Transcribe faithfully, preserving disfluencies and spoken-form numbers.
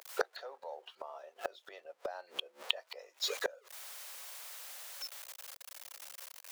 The cobalt mine has been abandoned decades ago.